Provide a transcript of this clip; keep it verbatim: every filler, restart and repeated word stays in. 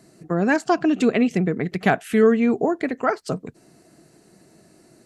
That's not going to do anything but make the cat fear you or get aggressive with you.